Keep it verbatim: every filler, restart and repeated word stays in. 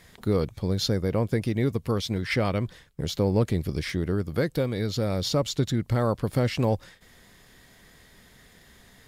Good. Police say they don't think he knew the person who shot him. They're still looking for the shooter. The victim is a substitute paraprofessional